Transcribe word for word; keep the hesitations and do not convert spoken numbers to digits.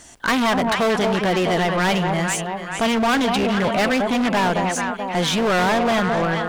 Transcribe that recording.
I haven't told anybody that I'm writing this, but I wanted you to know everything about us, as you are our landlord.